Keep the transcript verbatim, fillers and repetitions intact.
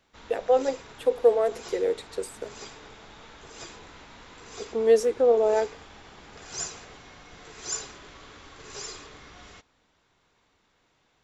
Ya bana çok romantik geliyor açıkçası. Musical olarak.